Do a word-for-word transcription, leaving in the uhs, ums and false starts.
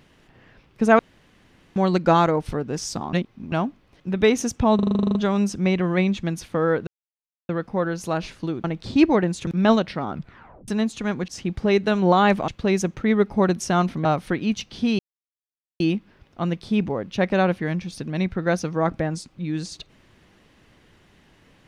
Because I was more legato for this song, you know? The bassist Paul Jones made arrangements for the recorder slash flute on a keyboard instrument, Mellotron. It's an instrument which he played them live, which plays a pre-recorded sound from uh, for each key on the keyboard. Check it out if you're interested. Many progressive rock bands used